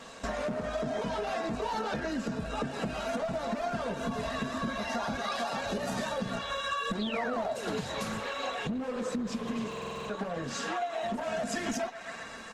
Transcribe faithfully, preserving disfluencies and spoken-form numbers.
And you know what? You want to see some people.